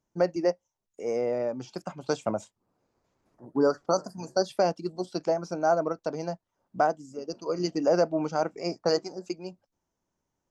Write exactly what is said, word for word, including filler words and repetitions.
المادي ده آه، مش هتفتح مستشفى مثلا. ولو اشتغلت في مستشفى هتيجي تبص تلاقي مثلا ان اعلى مرتب هنا بعد الزيادات وقله الادب ومش عارف ايه تلاتين الف جنيه.